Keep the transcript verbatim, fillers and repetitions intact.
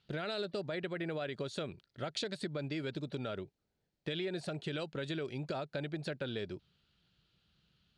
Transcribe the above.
ప్రాణాలతో బయటపడిన వారి కోసం రక్షక సిబ్బంది వెతుకుతున్నారు. తెలియని సంఖ్యలో ప్రజలు ఇంకా కనిపించటంలేదు.